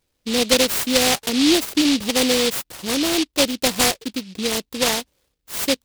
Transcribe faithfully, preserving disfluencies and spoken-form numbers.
नगरस्य अन्यस्मिन् भवने स्थानान्तरितः इति ज्ञात्वा स